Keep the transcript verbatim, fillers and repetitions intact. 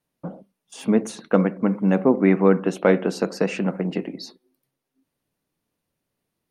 Smith's commitment never wavered despite a succession of injuries.